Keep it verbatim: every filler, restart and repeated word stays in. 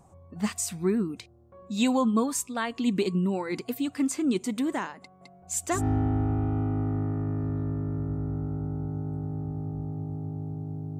That's rude. You will most likely be ignored if you continue to do that. Step